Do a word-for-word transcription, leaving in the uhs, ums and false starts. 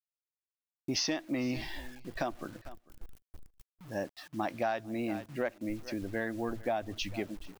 He sent me the Comforter that might guide me and direct me through the very Word of God that you've given to me.